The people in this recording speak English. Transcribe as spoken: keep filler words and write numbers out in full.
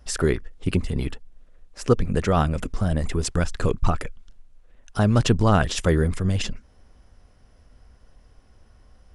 Scrape, he continued, slipping the drawing of the plan into his breastcoat pocket. I'm much obliged for your information.